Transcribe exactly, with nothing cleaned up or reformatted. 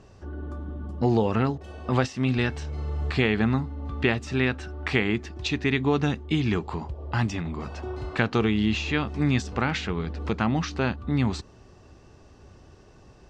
Лорел – восемь лет, Кевину – пять лет, Кейт – четыре года и Люку – один год, которые еще не спрашивают, потому что не успели.